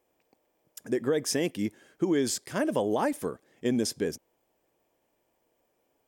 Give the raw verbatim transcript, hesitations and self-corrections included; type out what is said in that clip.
that Greg Sankey, who is kind of a lifer in this business,